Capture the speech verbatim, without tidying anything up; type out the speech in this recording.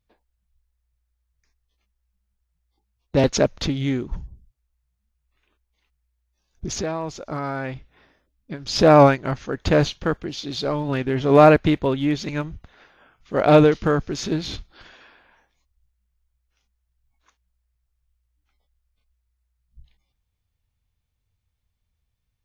That's up to you. The cells I am selling are for test purposes only. There's a lot of people using them for other purposes.